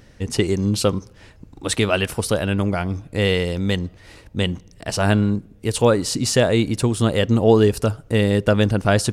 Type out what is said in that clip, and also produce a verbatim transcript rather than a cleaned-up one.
til enden, som måske var lidt frustrerende nogle gange. Øh, men, men altså han, jeg tror især i, i to tusind og atten, året efter, øh, der vendte han faktisk